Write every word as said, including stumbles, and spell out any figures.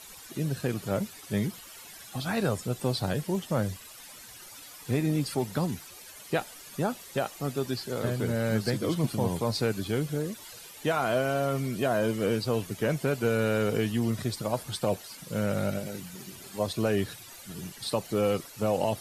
In de gele trui, denk ik. Was hij dat? Dat was hij, volgens mij. Reed hij niet voor Gan? Ja, ja, ja. Nou, dat is. Uh, en uh, ik denk ook nog van Français de Jeuve. Ja, um, ja, zoals bekend, hè, de uh, Ewan gisteren afgestapt, uh, was leeg, stapte wel af